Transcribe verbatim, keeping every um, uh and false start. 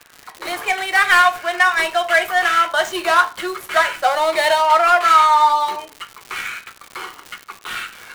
This can leave the house with no ankle bracelet on, but she got two stripes, so don't get all wrong.